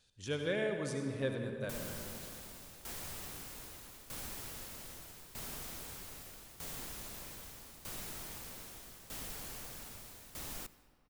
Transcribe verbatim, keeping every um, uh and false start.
Javert was in heaven at that moment.